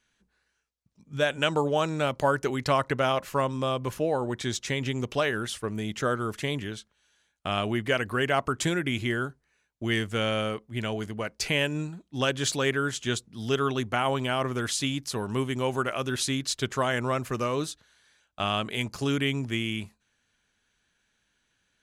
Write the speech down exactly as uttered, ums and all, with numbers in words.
that number one uh, part that we talked about from uh, before, which is changing the players from the Charter of Changes. Uh, we've got a great opportunity here with, uh, you know, with what, ten legislators just literally bowing out of their seats or moving over to other seats to try and run for those, um, including the